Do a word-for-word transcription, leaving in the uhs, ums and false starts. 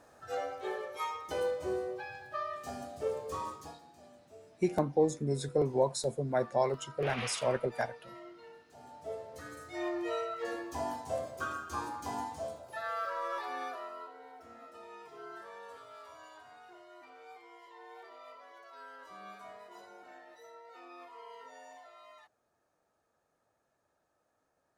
He composed musical works of a mythological and historical character.